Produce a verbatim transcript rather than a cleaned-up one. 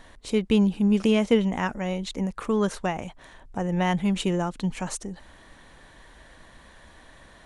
She had been humiliated and outraged in the cruelest way by the man whom she loved and trusted.